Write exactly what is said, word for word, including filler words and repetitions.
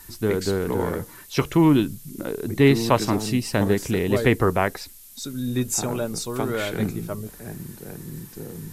de, de, de, surtout euh, dès soixante-six avec les, les paperbacks. L'édition Lancer avec les fameux...